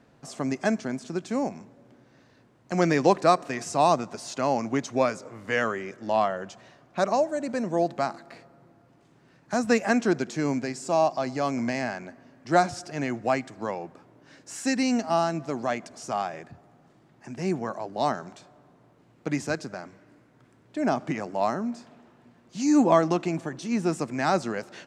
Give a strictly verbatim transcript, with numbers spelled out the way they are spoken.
from the entrance to the tomb. And when they looked up, they saw that the stone, which was very large, had already been rolled back. As they entered the tomb, they saw a young man dressed in a white robe, sitting on the right side, and they were alarmed. But he said to them, "Do not be alarmed. You are looking for Jesus of Nazareth,